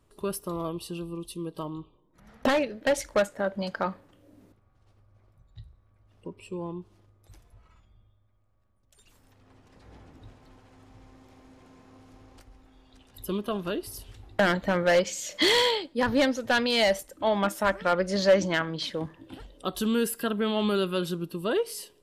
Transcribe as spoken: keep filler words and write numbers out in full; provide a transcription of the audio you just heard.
Questa, no, myślę, że wrócimy tam. Daj, weź questa od niego. Popsiłam. Chcemy tam wejść? A, tam wejść. Ja wiem, co tam jest. O, masakra, będzie rzeźnia, misiu. A czy my skarbie mamy level, żeby tu wejść?